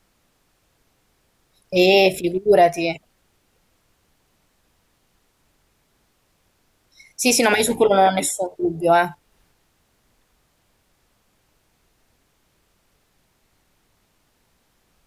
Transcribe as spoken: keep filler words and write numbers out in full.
Eh, figurati. Sì, sì, no, ma io su quello non ho nessun dubbio, eh.